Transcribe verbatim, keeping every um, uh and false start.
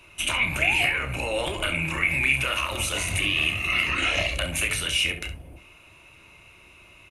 Don't be here, Paul, and bring me the house's deed. And fix the ship.